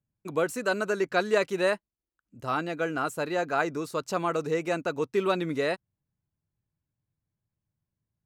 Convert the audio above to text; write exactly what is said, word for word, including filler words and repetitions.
ಬಡ್ಸಿದ್ ಅನ್ನದಲ್ಲಿ ಕಲ್ಲ್ ಯಾಕಿದೆ? ಧಾನ್ಯಗಳ್ನ ಸರ್ಯಾಗ್ ಆಯ್ದು ಸ್ವಚ್ಛ ಮಾಡೋದ್ ಹೇಗೆ ಅಂತ ಗೊತ್ತಿಲ್ವಾ ನಿಮ್ಗೆ?